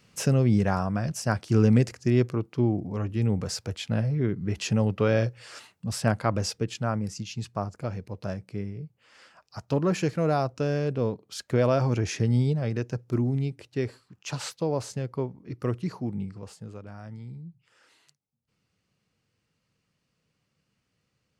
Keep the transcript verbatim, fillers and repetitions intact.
cenový rámec, nějaký limit, který je pro tu rodinu bezpečný. Většinou to je vlastně nějaká bezpečná měsíční splátka hypotéky. A tohle všechno dáte do skvělého řešení, najdete průnik těch často vlastně jako i protichůdných vlastně zadání.